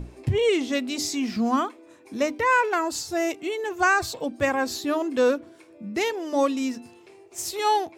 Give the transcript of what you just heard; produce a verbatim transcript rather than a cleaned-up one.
Puis, jeudi six juin, l'État a lancé une vaste opération de démolition